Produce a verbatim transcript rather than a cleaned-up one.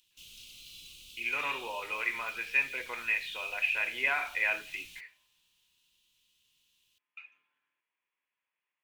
Il loro ruolo rimase sempre connesso alla Sharia e al fiqh.